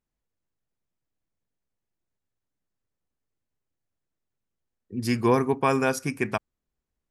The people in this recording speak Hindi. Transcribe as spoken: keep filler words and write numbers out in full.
जी, गौर गोपाल दास की किताब